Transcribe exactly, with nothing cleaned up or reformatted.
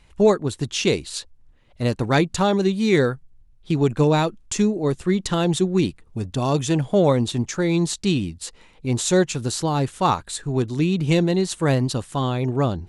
sport was the chase, and at the right time of the year, he would go out two or three times a week with dogs and horns and trained steeds in search of the sly fox who would lead him and his friends a fine run.